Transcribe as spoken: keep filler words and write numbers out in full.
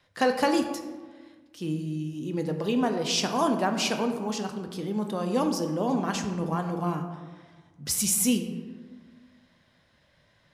כלכלית. כי אם מדברים על שעון, גם שעון כמו שאנחנו מכירים אותו היום, זה לא משהו נורא נורא בסיסי.